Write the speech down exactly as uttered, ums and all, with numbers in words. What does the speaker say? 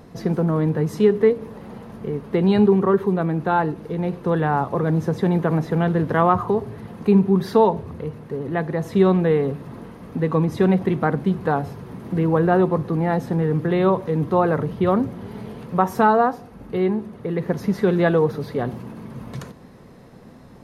mil novecientos noventa y siete, eh, teniendo un rol fundamental en esto la Organización Internacional del Trabajo, que impulsó este, la creación de, de comisiones tripartitas de igualdad de oportunidades en el empleo en toda la región, basadas en el ejercicio del diálogo social.